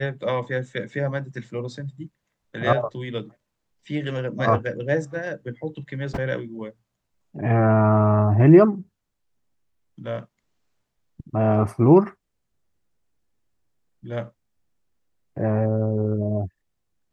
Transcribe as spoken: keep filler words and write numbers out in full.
هي بت- اه فيها فيها فيها مادة الفلوروسنت دي، اللي هي اه الطويلة دي. في غ- غ- اه غ- غاز بقى بنحطه بكمية صغيرة قوي جواه. آه، هيليوم. لا. آه، فلور. لا. آه،